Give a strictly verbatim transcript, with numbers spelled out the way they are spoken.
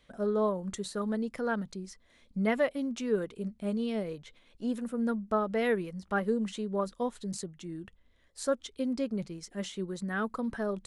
alone to so many calamities, never endured in any age, even from the barbarians by whom she was often subdued, such indignities as she was now compelled